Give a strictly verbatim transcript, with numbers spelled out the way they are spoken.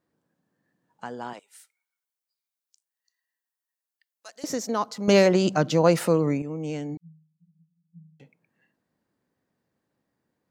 alive. But this is not merely a joyful reunion.